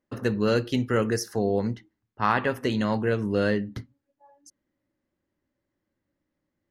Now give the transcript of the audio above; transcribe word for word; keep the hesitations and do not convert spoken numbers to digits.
of the work in progress formed part of the inaugural World